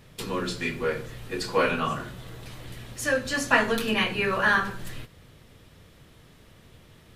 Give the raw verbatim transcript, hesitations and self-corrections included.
Motor Speedway. It's quite an honor. So just by looking at you, um,